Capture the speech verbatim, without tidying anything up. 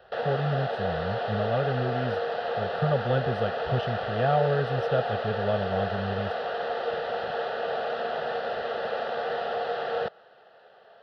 forty minutes long, and a lot of their movies, like Colonel Blimp is like pushing three hours and stuff. Like we have a lot of longer movies.